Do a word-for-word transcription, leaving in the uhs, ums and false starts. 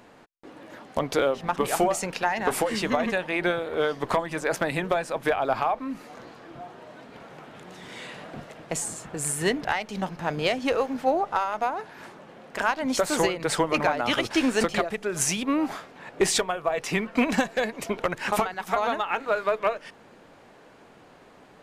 Und äh, ich mache mich auch ein bisschen kleiner. Bevor ich hier weiterrede, äh, bekomme ich jetzt erstmal einen Hinweis, ob wir alle haben. Es sind eigentlich noch ein paar mehr hier irgendwo, aber gerade nicht das zu sehen. Das holen wir Egal, noch mal nach. Die richtigen sind so, hier. Kapitel sieben ist schon mal weit hinten. Und fangen wir mal an. Weil, weil, weil